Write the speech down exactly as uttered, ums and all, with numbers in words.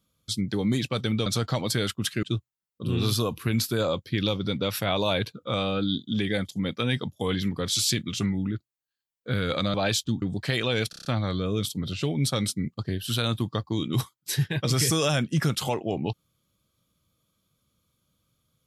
sådan, det var mest bare dem, der så kommer til at skulle skrive det. Og du mm. så sidder Prince der og piller ved den der Fairlight og lægger instrumenterne, ikke? Og prøver ligesom at gøre det så simpelt som muligt. Uh, og når der var i studiet vokaler efter, han har lavet instrumentationen, så er han sådan, okay, Susanne, du kan godt gå ud nu. Okay. Og så sidder han i kontrolrummet.